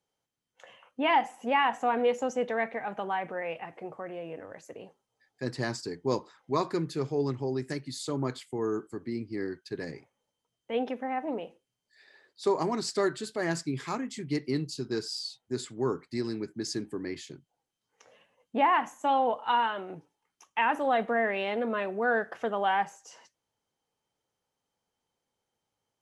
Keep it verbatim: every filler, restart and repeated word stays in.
Yes, yeah. So I'm the associate director of the library at Concordia University. Fantastic. Well, welcome to Whole and Holy. Thank you so much for, for being here today. Thank you for having me. So I want to start just by asking, how did you get into this, this work dealing with misinformation? Yeah, so um, as a librarian, my work for the last